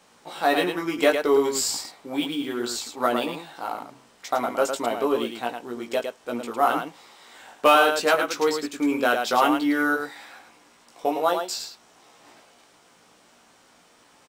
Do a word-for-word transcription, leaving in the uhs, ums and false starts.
I didn't really get those weed eaters running. Um, try my best to my ability, can't really get them to run. But you have a choice between that John Deere Homelite